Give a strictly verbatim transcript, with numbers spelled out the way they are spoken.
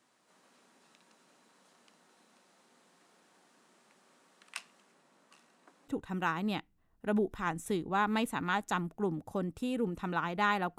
ถูกทำร้ายเนี่ยระบุผ่านสื่อว่าไม่สามารถจำกลุ่มคนที่รุมทำร้ายได้แล้ว